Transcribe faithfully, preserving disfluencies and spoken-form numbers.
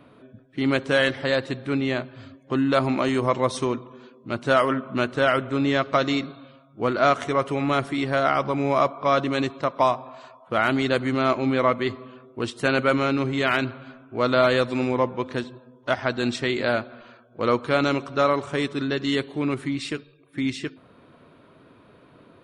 في متاع الحياة الدنيا. قل لهم أيها الرسول: متاع, متاع الدنيا قليل، والآخرة ما فيها أعظم وأبقى لمن اتقى فعمل بما أمر به واجتنب ما نهي عنه، ولا يظلم ربك أحدا شيئا. ولو كان مقدار الخيط الذي يكون في شق في شق